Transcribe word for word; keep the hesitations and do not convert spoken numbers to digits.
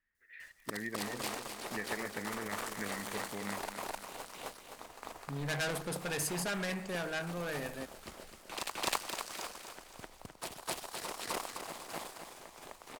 la vida, ¿no? Y hacerla también de la, de la mejor forma. Mira, Carlos, pues precisamente hablando de, de